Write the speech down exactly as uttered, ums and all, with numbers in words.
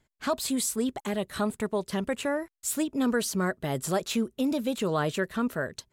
helps you sleep at a comfortable temperature. Sleep Number Smart Beds let you individualize your comfort